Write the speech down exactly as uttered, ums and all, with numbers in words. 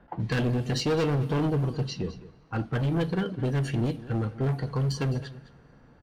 Delimitació de l'entorn de protecció. El perímetre ve definit en el pla que consta en l'expedient.